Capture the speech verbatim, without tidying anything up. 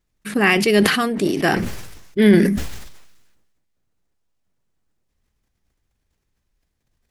出来这个汤底的。嗯。